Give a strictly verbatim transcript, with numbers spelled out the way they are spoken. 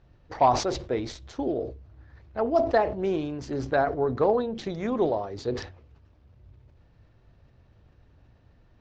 process-based tool. Now what that means is that we're going to utilize it